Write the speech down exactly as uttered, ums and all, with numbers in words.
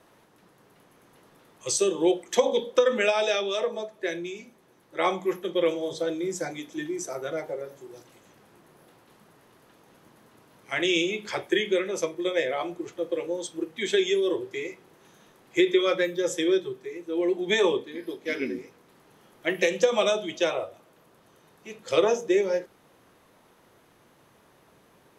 असं रोखठोक उत्तर मिळाल्यावर मग त्यांनी रामकृष्ण परमहंसांनी सांगितलेली साधना करायला सुरुवात केली. आणि खात्री करणं संपलं नाही. रामकृष्ण परमहंस मृत्यूशय्येवर होते. हे तेव्हा त्यांच्या सेवेत होते, जवळ उभे होते डोक्याकडे. आणि त्यांच्या मनात विचार आला की खरंच देव आहे.